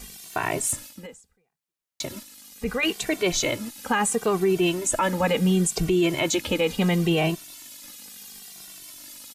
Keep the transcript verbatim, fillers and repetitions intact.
this preoccupation. The great tradition, classical readings on what it means to be an educated human being,